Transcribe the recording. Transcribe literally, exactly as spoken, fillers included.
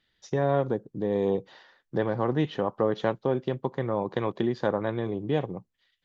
de, de, de, mejor dicho, aprovechar todo el tiempo que no, que no utilizaron en el invierno.